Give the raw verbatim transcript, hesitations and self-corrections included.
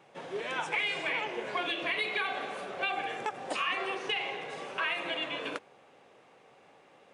Yeah. Anyway, for Lieutenant Governor, Governor, I will say I'm going to do the